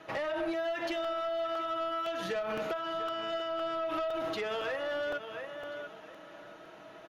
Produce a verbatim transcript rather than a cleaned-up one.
Em nhớ chưa rằng ta vẫn chờ em.